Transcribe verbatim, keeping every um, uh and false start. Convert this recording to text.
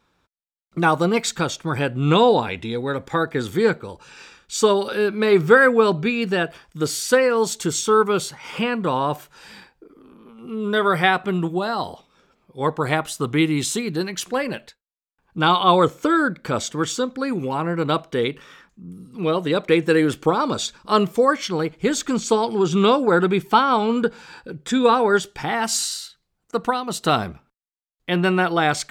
Now, the next customer had no idea where to park his vehicle, so it may very well be that the sales to service handoff never happened well, or perhaps the B D C didn't explain it. Now, our third customer simply wanted an update, well, the update that he was promised. Unfortunately, his consultant was nowhere to be found two hours past the promised time. And then that last